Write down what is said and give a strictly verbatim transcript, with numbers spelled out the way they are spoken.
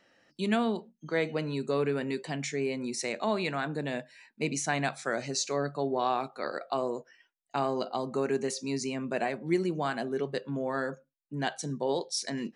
You know, Greg, when you go to a new country and you say, "Oh, you know, I'm going to maybe sign up for a historical walk, or I'll I'll I'll go to this museum, but I really want a little bit more nuts and bolts." And